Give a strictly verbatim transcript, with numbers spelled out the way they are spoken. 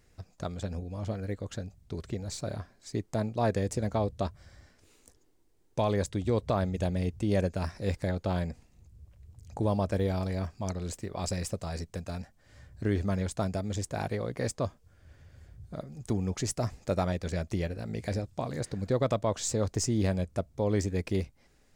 tämmöisen huumausainerikoksen tutkinnassa. Ja sitten laite-etsinnän kautta paljastui jotain, mitä me ei tiedetä, ehkä jotain kuvamateriaalia mahdollisesti aseista tai sitten tämän ryhmän jostain tämmöisistä äärioikeistotunnuksista. Tätä me ei tosiaan tiedetä, mikä sieltä paljastui, mutta joka tapauksessa se johti siihen, että poliisi teki